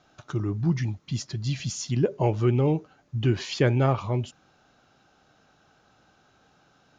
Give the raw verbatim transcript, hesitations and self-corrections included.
que le bout d'une piste difficile en venant de Fianarantsoa.